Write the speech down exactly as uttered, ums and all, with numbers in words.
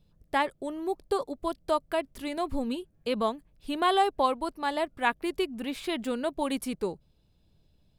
তার উন্মুক্ত উপত্যকার তৃণভূমি এবং হিমালয় পর্বতমালার প্রাকৃতিক দৃশ্যের জন্য পরিচিত।